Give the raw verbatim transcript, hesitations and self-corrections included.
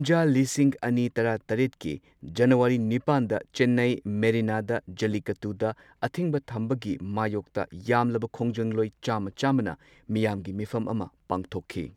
ꯖ ꯂꯤꯁꯤꯡ ꯑꯅꯤ ꯇꯔꯥꯇꯔꯦꯠꯀꯤ ꯖꯅꯋꯥꯔꯤ ꯅꯤꯄꯥꯟꯗ ꯆꯦꯟꯅꯥꯏ ꯃꯦꯔꯤꯅꯥꯗ ꯖꯜꯂꯤꯀꯠꯇꯨꯗ ꯑꯊꯤꯡꯕ ꯊꯝꯕꯒꯤ ꯃꯥꯌꯣꯛꯇ ꯌꯥꯝꯂꯕ ꯈꯣꯡꯖꯪꯂꯣꯏ ꯆꯥꯝꯃ ꯆꯥꯝꯃꯅ ꯃꯤꯌꯥꯝꯒꯤ ꯃꯤꯐꯝ ꯑꯃ ꯄꯥꯡꯊꯣꯛꯈꯤ꯫